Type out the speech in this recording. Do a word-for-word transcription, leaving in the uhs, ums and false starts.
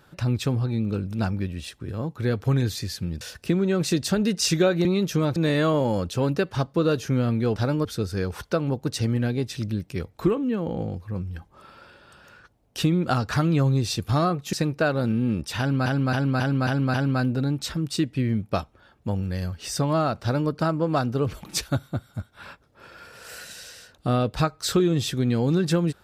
당첨 확인글도 남겨주시고요. 그래야 보낼 수 있습니다. 김은영 씨, 천디 지각인 중학생이네요. 저한테 밥보다 중요한 게 다른 거 없어서요. 후딱 먹고 재미나게 즐길게요. 그럼요, 그럼요. 김, 아, 강영희 씨, 방학생 딸은 잘, 말, 말, 말, 말, 말 만드는 참치 비빔밥 먹네요. 희성아, 다른 것도 한번 만들어 먹자. 아, 박소윤 씨군요. 오늘 점심